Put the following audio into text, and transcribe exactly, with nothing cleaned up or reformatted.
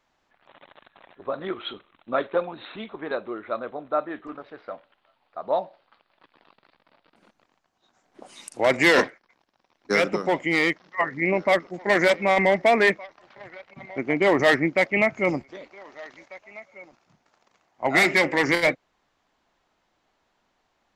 Vanilson, nós estamos em cinco vereadores já, nós vamos dar abertura na sessão, tá bom? Valdir, senta um pouquinho aí, que o Jorginho não está com o projeto na mão para ler. Entendeu? O Jorginho está aqui na Câmara. Alguém tem um projeto?